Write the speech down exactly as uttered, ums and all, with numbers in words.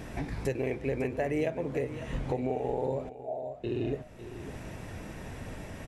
Se no implementaría porque como el